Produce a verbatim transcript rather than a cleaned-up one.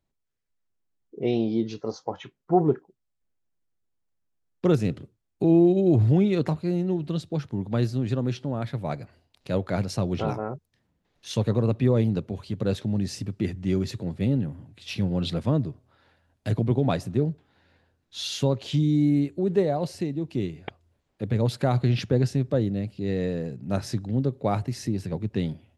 em ir de transporte público? Por exemplo, o ruim, eu tava querendo no transporte público, mas não- geralmente não acha vaga, que é o carro da saúde lá. Aham, Só que agora tá pior ainda, porque parece que o município perdeu esse convênio, que tinha um ônibus levando, aí complicou mais, entendeu? Só que o ideal seria o quê? É pegar os carros que a gente pega sempre pra ir, né? Que é na segunda, quarta e sexta, que é o que tem.